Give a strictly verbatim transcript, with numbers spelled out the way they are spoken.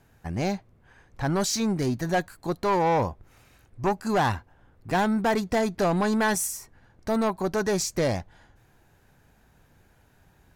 ね、楽しんでいただくことを僕は頑張りたいと思います。とのことでして、